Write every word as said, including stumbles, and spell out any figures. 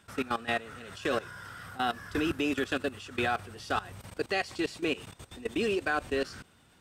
on that in, in a chili. Um, to me, beans are something that should be off to the side. But that's just me. And the beauty about this